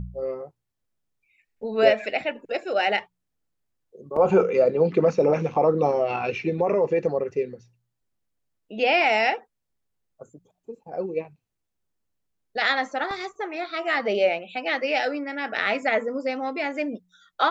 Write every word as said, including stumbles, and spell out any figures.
آه. يعني وفي الاخر بتوافق ولا لا؟ بوافق، يعني ممكن مثلا لو احنا خرجنا عشرين مره وافقت مرتين مثلا. ياه. بس مش حاسسها قوي يعني. لا انا الصراحه حاسه ان هي حاجه عاديه، يعني حاجه عاديه قوي ان انا ابقى عايزه اعزمه زي ما هو بيعزمني. اه